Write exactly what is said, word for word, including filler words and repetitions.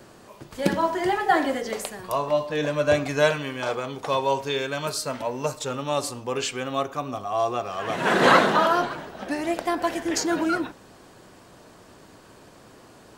Kahvaltı elemeden gideceksin. Kahvaltı elemeden gider miyim ya? Ben bu kahvaltıyı elemezsem Allah canımı alsın. Barış benim arkamdan ağlar ağlar. Aa, börekten paketin içine koyun.